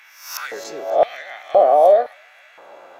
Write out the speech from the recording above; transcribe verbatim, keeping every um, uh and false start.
Here too.